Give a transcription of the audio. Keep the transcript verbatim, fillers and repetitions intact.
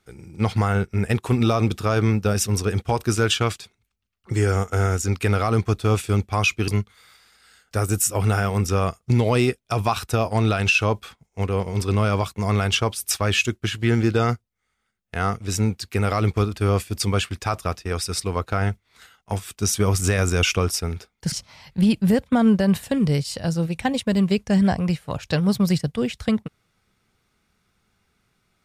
nochmal einen Endkundenladen betreiben. Da ist unsere Importgesellschaft. Wir äh, sind Generalimporteur für ein paar Spiriten. Da sitzt auch nachher unser neu erwachter Online-Shop oder unsere neu erwachten Online-Shops. Zwei Stück bespielen wir da. Ja, wir sind Generalimporteur für zum Beispiel Tatra-Tee aus der Slowakei, auf das wir auch sehr, sehr stolz sind. Das, wie wird man denn fündig? Also wie kann ich mir den Weg dahin eigentlich vorstellen? Muss man sich da durchtrinken?